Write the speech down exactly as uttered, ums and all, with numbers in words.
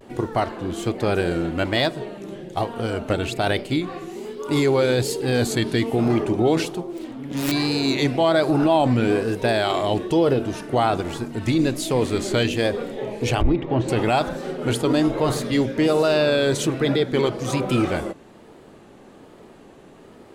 por parte do doutor Mamed para estar aqui, e eu aceitei com muito gosto. E embora o nome da autora dos quadros, Dina de Souza, seja já muito consagrado, mas também me conseguiu pela, surpreender pela positiva.